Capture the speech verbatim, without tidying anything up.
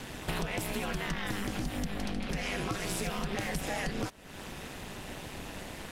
Cuestionar premoniciones del